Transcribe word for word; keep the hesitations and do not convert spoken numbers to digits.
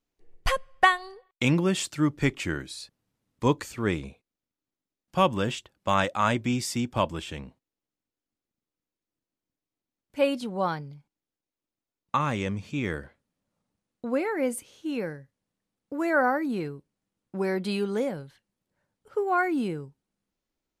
팟빵 English Through Pictures, Book three. Published by I B C Publishing. Page one. I am here. Where is here? Where are you? Where do you live? Who are you?